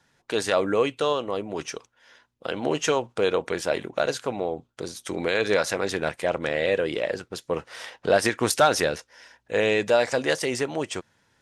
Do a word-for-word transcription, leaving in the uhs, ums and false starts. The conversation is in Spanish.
que se habló y todo, no hay mucho. No hay mucho, pero pues hay lugares como, pues tú me llegaste a mencionar que Armero y eso, pues por las circunstancias. Eh, de la alcaldía se dice mucho.